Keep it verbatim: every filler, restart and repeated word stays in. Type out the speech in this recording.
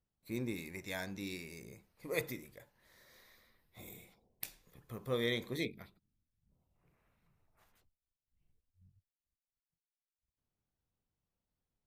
Quindi vediamo di... Che vuoi che ti dica? Eh, pro- proveremo così. Ma